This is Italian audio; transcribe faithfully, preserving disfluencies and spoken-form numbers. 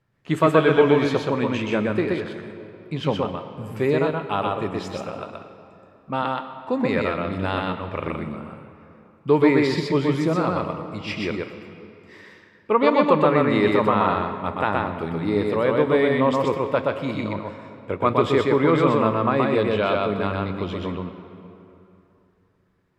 chi fa delle bolle di sapone gigantesche. Insomma, vera arte di strada. Ma com'era Milano prima? Dove si posizionavano i circhi? Proviamo a tornare indietro, ma, ma tanto indietro, è dove il nostro tacchino, per quanto sia curioso, non ha mai viaggiato in anni così lontani.